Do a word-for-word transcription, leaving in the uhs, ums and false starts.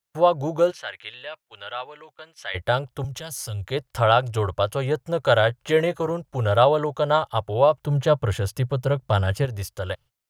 वा गूगल सारकिल्या पुनरावलोकन सायटांक तुमच्या संकेतथळाक जोडपाचो यत्न करात जेणे करून पुनरावलोकनां आपोआप तुमच्या प्रशस्तीपत्रक पानाचेर दिसतले.